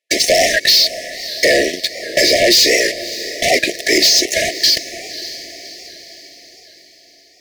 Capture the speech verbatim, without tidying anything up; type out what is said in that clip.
the facts. And, as I said, I can face the facts.